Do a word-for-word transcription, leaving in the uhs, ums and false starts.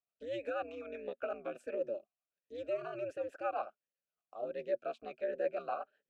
ಈಗ ನೀವು ನಿಮ್ಮ ಮಕ್ಕಳನ್ನು ಬೆಳೆಸಿರೋದು, ಇದೇನಾ ನಿಮ್ಮ ಸಂಸ್ಕಾರ? ಅವರಿಗೆ ಪ್ರಶ್ನೆ ಕೇಳಿದಾಗೆಲ್ಲ